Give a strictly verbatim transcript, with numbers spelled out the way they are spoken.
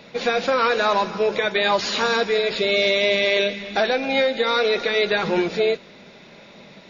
كيف فعل ربك بأصحاب الفيل ألم يجعل كيدهم في